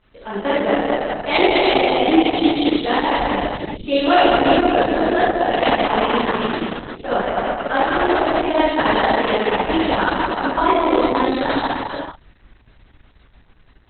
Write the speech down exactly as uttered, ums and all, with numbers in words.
अंतर्गत केवळ